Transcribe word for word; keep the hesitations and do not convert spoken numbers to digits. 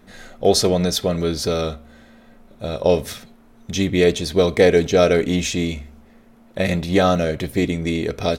Also on this one was uh, uh, of G B H as well, Gedo, Jado, Ishii, and Yano defeating the Apache